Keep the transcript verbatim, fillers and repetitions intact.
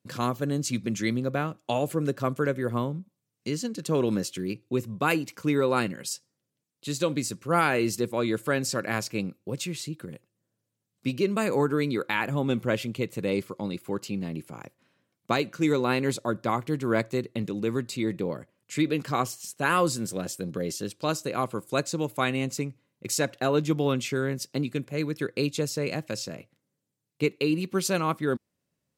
confidence you've been dreaming about, all from the comfort of your home, isn't a total mystery with Byte clear aligners. Just don't be surprised if all your friends start asking, what's your secret? Begin by ordering your at-home impression kit today for only fourteen ninety-five dollars. Byte clear aligners are doctor-directed and delivered to your door. Treatment costs thousands less than braces, plus they offer flexible financing, accept eligible insurance, and you can pay with your H S A F S A. Get eighty percent off your